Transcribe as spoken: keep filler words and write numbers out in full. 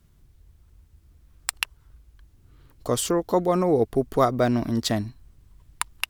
Kɔ soro kɔbɔ no wɔ popo aba no nkyɛn.